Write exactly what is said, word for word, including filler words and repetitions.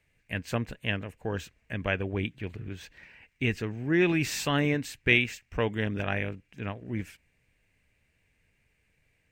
and some, and of course, and by the weight you lose. It's a really science-based program that I, you know, we've